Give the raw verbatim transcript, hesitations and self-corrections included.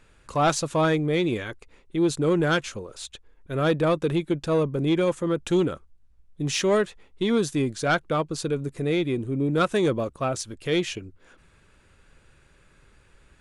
Classifying maniac, he was no naturalist, and I doubt that he could tell a bonito from a tuna. In short, he was the exact opposite of the Canadian who knew nothing about classification,